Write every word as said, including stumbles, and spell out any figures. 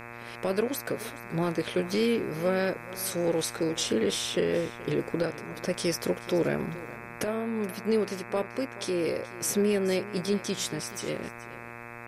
подростков, молодых людей в Суворовское училище или куда-то, в такие структуры. Там видны вот эти попытки смены идентичности.